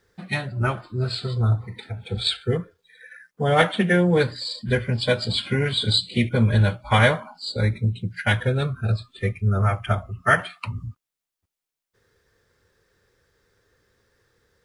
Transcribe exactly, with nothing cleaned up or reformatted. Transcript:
And nope, this is not the captive screw. What I like to do with different sets of screws is keep them in a pile so I can keep track of them as I'm taking the laptop apart.